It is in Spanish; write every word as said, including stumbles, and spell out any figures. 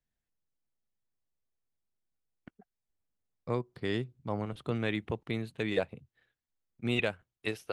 Ok, vámonos con Mary Poppins de viaje. Mira, esta